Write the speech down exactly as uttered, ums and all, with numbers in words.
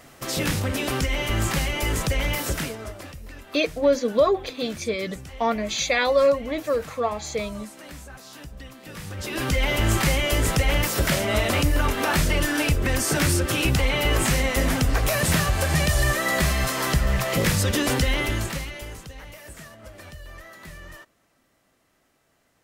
It was located on a shallow river crossing.